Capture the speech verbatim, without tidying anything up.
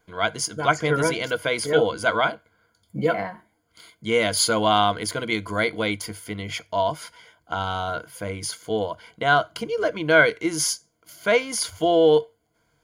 right? This is That's Black Panther's correct. The end of Phase yep. Four. Is that right? Yep. Yeah. Yeah. So um, it's going to be a great way to finish off uh Phase Four. Now, can you let me know, is Phase Four